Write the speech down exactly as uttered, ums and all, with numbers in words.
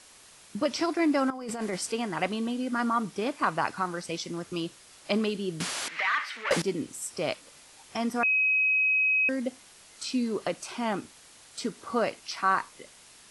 But children don't always understand that. I mean, maybe my mom did have that conversation with me, and maybe that's what didn't stick. And so I heard to attempt to put child,